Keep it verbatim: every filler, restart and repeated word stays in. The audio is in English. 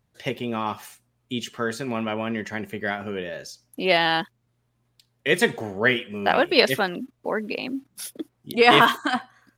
picking off each person one by one. You're trying to figure out who it is. Yeah. It's a great movie. That would be a if, fun board game. Yeah. If,